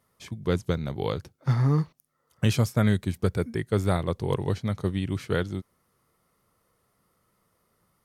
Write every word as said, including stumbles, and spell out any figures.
sukba ez benne volt. Aha. És aztán ők is betették az állatorvosnak a vírus versus